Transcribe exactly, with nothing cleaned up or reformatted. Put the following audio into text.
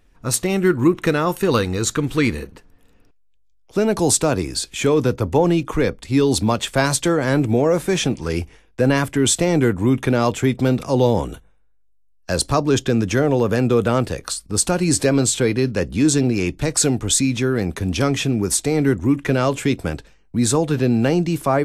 A standard root canal filling is completed. Clinical studies show that the bony crypt heals much faster and more efficiently than after standard root canal treatment alone. As published in the Journal of Endodontics, the studies demonstrated that using the apexum procedure in conjunction with standard root canal treatment resulted in ninety-five